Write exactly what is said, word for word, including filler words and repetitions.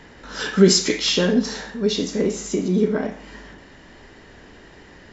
restriction, which is very silly, right?